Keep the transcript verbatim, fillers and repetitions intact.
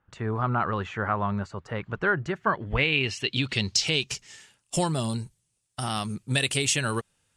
two. I'm not really sure how long this will take, but there are different ways that you can take hormone um, medication or